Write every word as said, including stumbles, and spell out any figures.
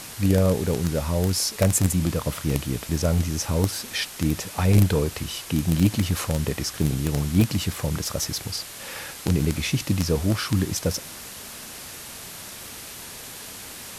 wir oder unser Haus ganz sensibel darauf reagiert. Wir sagen, dieses Haus steht eindeutig gegen jegliche Form der Diskriminierung, jegliche Form des Rassismus. Und in der Geschichte dieser Hochschule ist das